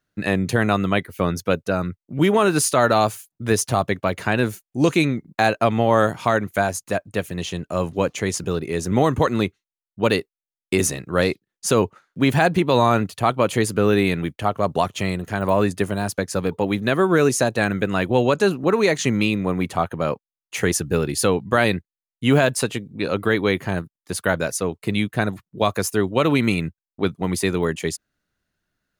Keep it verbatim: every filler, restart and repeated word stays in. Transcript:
and turned on the microphones. But um, we wanted to start off this topic by kind of looking at a more hard and fast de- definition of what traceability is, and more importantly, what it isn't, right? So we've had people on to talk about traceability, and we've talked about blockchain and kind of all these different aspects of it, but we've never really sat down and been like, well, what does what do we actually mean when we talk about traceability? So Brian, you had such a, a great way to kind of describe that. So can you kind of walk us through what do we mean with when we say the word traceability?